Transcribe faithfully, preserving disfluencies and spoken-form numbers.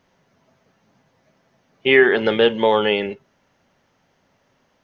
Here in the mid-morning.